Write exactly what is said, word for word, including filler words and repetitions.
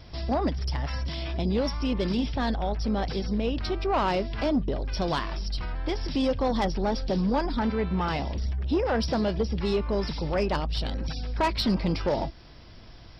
performance tests, and you'll see the Nissan Altima is made to drive and built to last. This vehicle has less than one hundred miles. Here are some of this vehicle's great options: traction control,